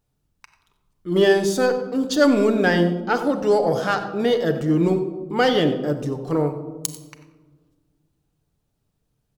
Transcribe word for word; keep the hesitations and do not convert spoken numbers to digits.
Miensa nchemu nan ahodoɔ ɔha ne aduonu mayen aduokron.